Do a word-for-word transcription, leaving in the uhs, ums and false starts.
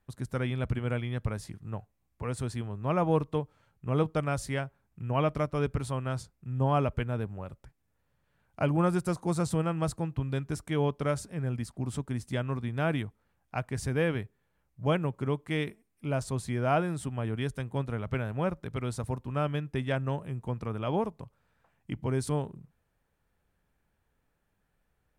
Tenemos que estar ahí en la primera línea para decir no. Por eso decimos no al aborto, no a la eutanasia, no a la trata de personas, no a la pena de muerte. Algunas de estas cosas suenan más contundentes que otras en el discurso cristiano ordinario. ¿A qué se debe? Bueno, creo que la sociedad en su mayoría está en contra de la pena de muerte, pero desafortunadamente ya no en contra del aborto. Y por eso